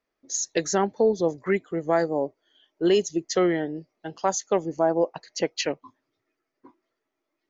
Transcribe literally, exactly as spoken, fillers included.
Examples of Greek Revival, Late Victorian, and Classical Revival architecture.